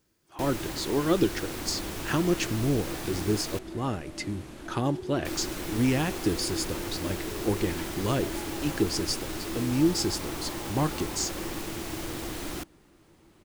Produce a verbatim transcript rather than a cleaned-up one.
hardness, or other traits. How much more does this apply to complex, reactive systems like organic life, ecosystems, immune systems, markets,